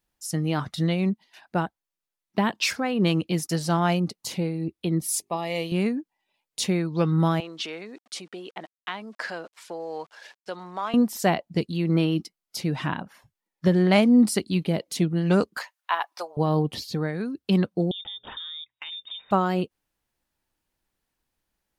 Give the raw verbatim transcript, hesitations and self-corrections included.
in the afternoon. But that training is designed to inspire you, to remind you, to be an anchor for the mindset that you need to have, the lens that you get to look at the world through in order by